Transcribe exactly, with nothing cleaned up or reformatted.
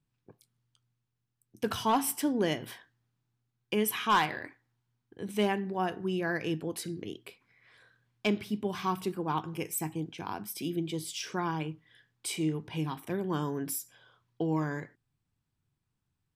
the cost to live is higher than what we are able to make. And people have to go out and get second jobs to even just try to pay off their loans or